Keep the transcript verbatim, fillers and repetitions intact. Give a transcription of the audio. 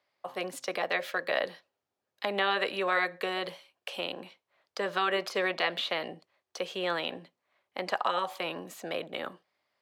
all things together for good. I know that you are a good King, devoted to redemption, to healing, and to all things made new.